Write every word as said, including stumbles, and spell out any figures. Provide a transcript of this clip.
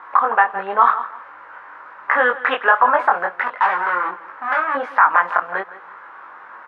คนแบบนี้เนาะคือผิดแล้วก็ไม่สำนึกผิดอะไรเลยไม่มีสามัญสำนึก